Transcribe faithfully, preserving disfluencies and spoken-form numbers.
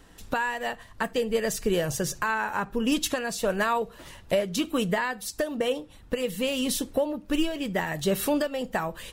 para atender as crianças. A, a Política Nacional eh, de Cuidados também prevê isso como prioridade, é fundamental.